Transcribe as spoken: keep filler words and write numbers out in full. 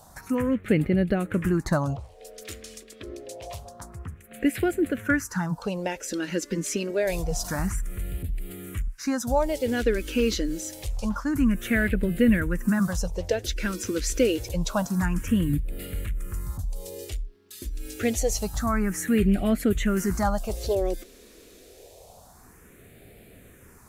Floral print in a darker blue tone. This wasn't the first time Queen Maxima has been seen wearing this dress. She has worn it in other occasions, including a charitable dinner with members of the Dutch Council of State in twenty nineteen. Princess Victoria of Sweden also chose a delicate floral